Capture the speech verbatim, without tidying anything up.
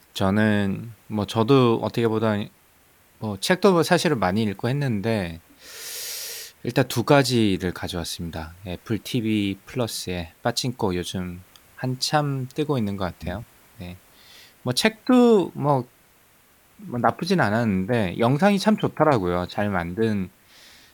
저는 뭐 저도 어떻게 보다 뭐 책도 사실은 많이 읽고 했는데 일단 두 가지를 가져왔습니다. 애플 티비 플러스에 빠찡코 요즘 한참 뜨고 있는 것 같아요. 네. 뭐 책도 뭐, 뭐 나쁘진 않았는데 영상이 참 좋더라고요. 잘 만든